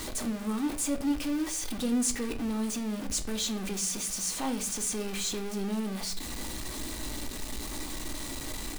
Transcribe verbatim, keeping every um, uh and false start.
"It's all right," said Nicholas, again scrutinising the expression of his sister's face to see if she was in earnest.